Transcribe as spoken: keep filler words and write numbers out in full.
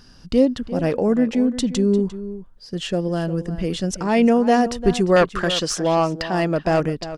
Did what I ordered you to do, said Chauvelin with impatience. I know that, but you were a precious long time about it.